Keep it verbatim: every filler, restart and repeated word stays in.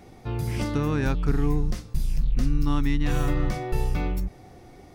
что я крут, но меня